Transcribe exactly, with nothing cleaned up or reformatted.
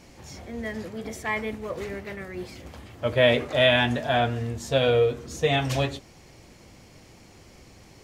And then we decided what we were going to research. Okay, and um, so Sam, which